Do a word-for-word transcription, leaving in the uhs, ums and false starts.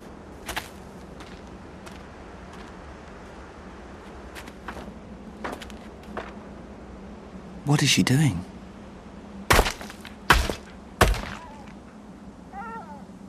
What is she doing?